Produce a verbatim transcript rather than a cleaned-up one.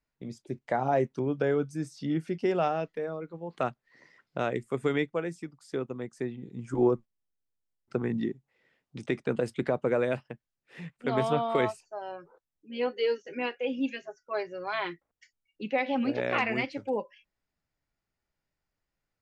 e me explicar e tudo, daí eu desisti e fiquei lá até a hora que eu voltar. Aí foi, foi meio que parecido com o seu também, que você enjoou também de, de ter que tentar explicar pra galera. Foi a mesma coisa. Nossa, meu Deus, meu, é terrível essas coisas, não é? E pior que é muito É, caro, né? muito. Tipo,